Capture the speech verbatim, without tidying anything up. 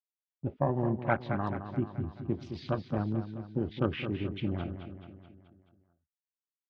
The following taxonomic sequence gives the subfamilies their associated genealogy.